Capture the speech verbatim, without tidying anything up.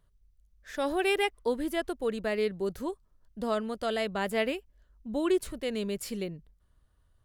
শহরের এক অভিজাত পরিবারের বধূ ধর্মতলায় বাজারে বড়ি ছুঁতে নেমেছিলেন